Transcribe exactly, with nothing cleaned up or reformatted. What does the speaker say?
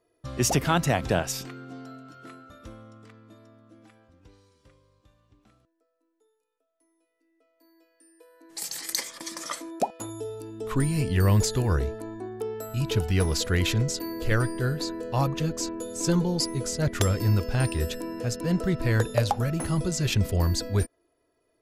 is to contact us. Create your own story. Each of the illustrations, characters, objects, symbols, et cetera in the package has been prepared as ready composition forms with